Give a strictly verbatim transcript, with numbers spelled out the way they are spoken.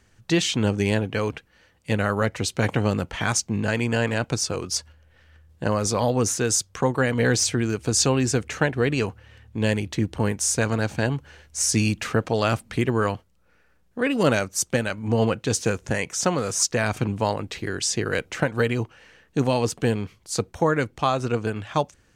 edition of The Antidote in our retrospective on the past ninety-nine episodes. Now, as always, this program airs through the facilities of Trent Radio, ninety-two point seven F M, C F F F Peterborough. I really want to spend a moment just to thank some of the staff and volunteers here at Trent Radio who've always been supportive, positive, and helpful.